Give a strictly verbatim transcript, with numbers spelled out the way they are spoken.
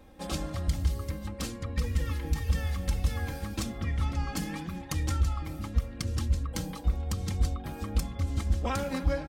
wọ́n rí pé